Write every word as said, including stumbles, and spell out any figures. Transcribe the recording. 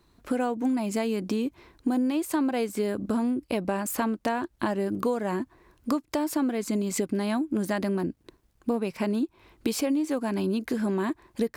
फोराव बुंनाय जायो दि मोन्नै साम्रायजो भंग एबा सामता आरो गौड़आ गुप्ता साम्रायजोनि जोबनायाव नुजादोंमोन, बबेखानि बिसोरनि जौगानायनि गोहोमा रोखा।